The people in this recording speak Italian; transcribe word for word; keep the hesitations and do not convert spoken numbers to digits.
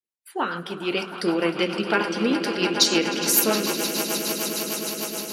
Fu anche direttore del Dipartimento di Ricerche Storiche.